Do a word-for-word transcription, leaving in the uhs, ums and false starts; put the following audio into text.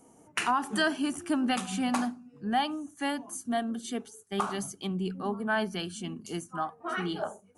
After his conviction, Langford's membership status in the organization is not clear.